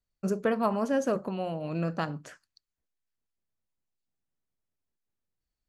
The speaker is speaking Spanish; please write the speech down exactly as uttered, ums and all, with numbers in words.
¿Súper famosas o como no tanto?